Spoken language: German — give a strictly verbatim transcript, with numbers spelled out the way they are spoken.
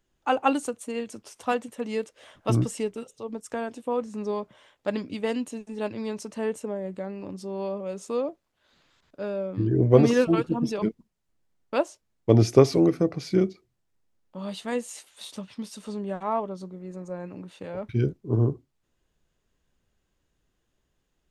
all alles erzählt, so total detailliert, was Mhm. passiert ist, so mit Sky T V. Die sind so bei dem Event, sind die dann irgendwie ins Hotelzimmer gegangen und so, weißt du? Ähm, Und wann ist das prominente Leute ungefähr haben sie auch. passiert? Was? Wann ist das ungefähr passiert? Oh, ich weiß, ich glaube, ich müsste vor so einem Jahr oder so gewesen sein, ungefähr. Okay. Aha.